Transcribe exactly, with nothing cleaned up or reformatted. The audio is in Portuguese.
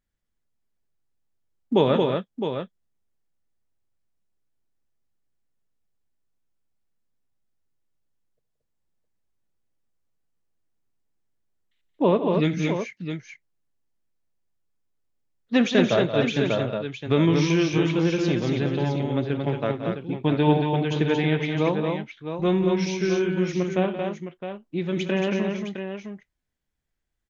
Boa, boa, boa. Boa, boa, podemos, boa. podemos, podemos tentar, podemos tentar, podemos tentar. Vamos, vamos fazer assim, vamos então manter contacto. E quando eu, quando eu estiver em Portugal, vamos, vamos marcar, vamos marcar e vamos treinar juntos, vamos treinar juntos.